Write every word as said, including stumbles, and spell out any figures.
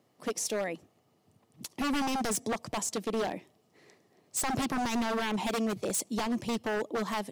Quick story. Who remembers Blockbuster Video? Some people may know where I'm heading with this. Young people will have